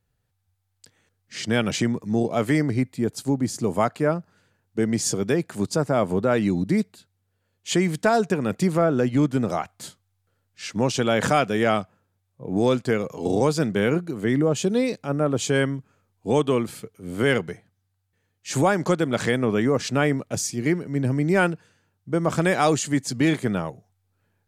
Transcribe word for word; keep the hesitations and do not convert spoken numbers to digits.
שני אנשים מורעבים התייצבו בסלובקיה, במשרדי קבוצת העבודה היהודית, שהיוותה אלטרנטיבה ליודנראט. שמו של האחד היה וולטר רוזנברג, ואילו השני ענה לשם רודולף ורבה. שבועיים קודם לכן עוד היו השניים אסירים מן המניין במחנה אושוויץ בירקנאו.